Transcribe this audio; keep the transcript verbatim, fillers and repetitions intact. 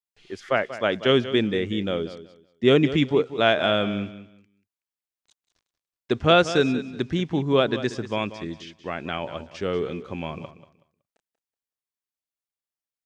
It's facts. Like Joe's been there, he knows. The only people like um the person, the people who are at the disadvantage right now are Joe and Kamala.